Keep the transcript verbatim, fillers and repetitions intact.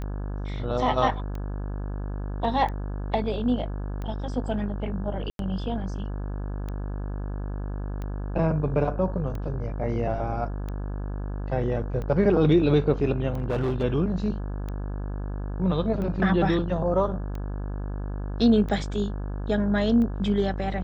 Halo, Kakak, kakak ada ini nggak? Kakak suka nonton film horor Indonesia nggak sih? eh, beberapa aku nonton ya kayak kayak film, tapi lebih lebih ke film yang jadul-jadulnya sih. Kamu nonton nggak film-film Apa? jadulnya horor? Ini pasti yang main Julia Perez.